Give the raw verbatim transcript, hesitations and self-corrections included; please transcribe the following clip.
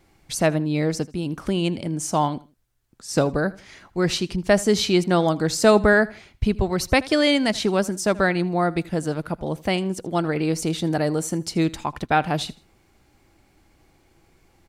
seven years of being clean in the song Sober, where she confesses she is no longer sober. People were speculating that she wasn't sober anymore because of a couple of things. One radio station that I listened to talked about how she